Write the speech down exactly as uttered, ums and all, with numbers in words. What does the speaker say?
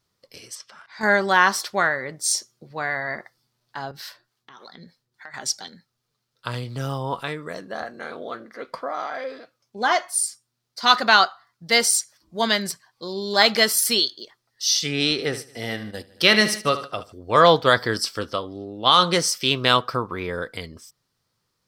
is fun. Her last words were of Alan, her husband. I know. I read that and I wanted to cry. Let's talk about this woman's legacy. She is in the Guinness Book of World Records for the longest female career in